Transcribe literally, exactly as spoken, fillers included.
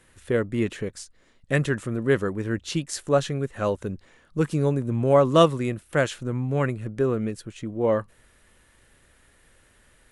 Fair Beatrix entered from the river with her cheeks flushing with health and looking only the more lovely and fresh for the mourning habiliments which she wore.